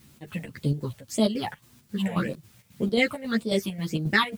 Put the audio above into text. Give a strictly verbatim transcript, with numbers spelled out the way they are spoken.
när produkten gått att sälja. Förstår mm. du? Och där kommer Mattias in med sin bank